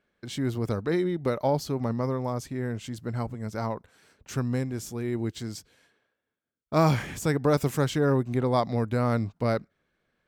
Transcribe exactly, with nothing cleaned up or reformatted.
she was with our baby, but also my mother-in-law's here, and she's been helping us out tremendously, which is, uh, it's like a breath of fresh air. We can get a lot more done, but